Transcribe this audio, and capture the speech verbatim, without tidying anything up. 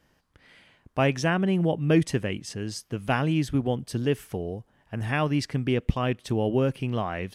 By examining what motivates us, the values we want to live for, and how these can be applied to our working lives,